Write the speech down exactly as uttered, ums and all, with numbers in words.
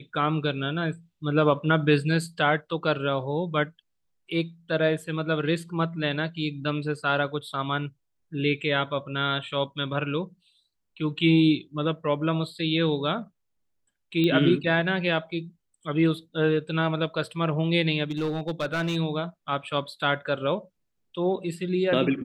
एक काम करना ना, मतलब अपना बिजनेस स्टार्ट तो कर रहे हो बट एक तरह से मतलब रिस्क मत लेना कि एकदम से सारा कुछ सामान लेके आप अपना शॉप में भर लो। क्योंकि मतलब प्रॉब्लम उससे ये होगा कि अभी हम्म। क्या है ना कि आपकी अभी उस इतना मतलब कस्टमर होंगे नहीं, अभी लोगों को पता नहीं होगा आप शॉप स्टार्ट कर रहे हो। तो इसीलिए हाँ, अभी बिल्कुल।